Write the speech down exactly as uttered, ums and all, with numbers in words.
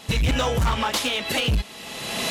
You know how my campaign